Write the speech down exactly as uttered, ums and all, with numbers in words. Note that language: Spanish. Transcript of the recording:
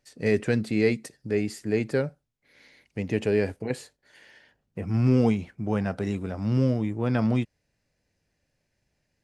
eh, twenty-eight Days Later, veintiocho días después. Es muy buena película, muy buena, muy